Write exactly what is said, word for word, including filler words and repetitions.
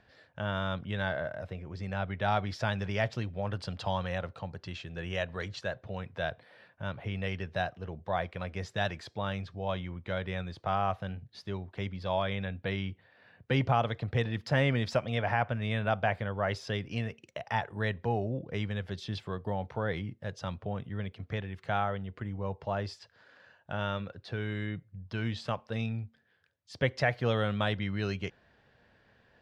Um, you know, I think it was in Abu Dhabi, saying that he actually wanted some time out of competition, that he had reached that point that um, he needed that little break. And I guess that explains why you would go down this path and still keep his eye in and be be part of a competitive team. And if something ever happened and he ended up back in a race seat in at Red Bull, even if it's just for a Grand Prix at some point, you're in a competitive car and you're pretty well placed um, to do something spectacular and maybe really get